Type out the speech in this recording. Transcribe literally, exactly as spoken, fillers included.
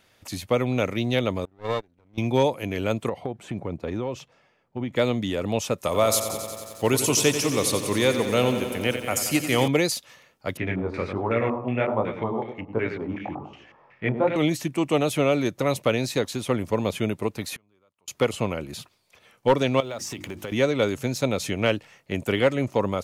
participaron en una riña en la madrugada del domingo en el antro Hope cincuenta y dos, ubicado en Villahermosa, Tabasco. Por estos hechos, las autoridades lograron detener a siete hombres, a quienes les aseguraron un arma de fuego y tres vehículos. En tanto, el Instituto Nacional de Transparencia, Acceso a la Información y Protección de Datos Personales ordenó a la Secretaría de la Defensa Nacional entregar la información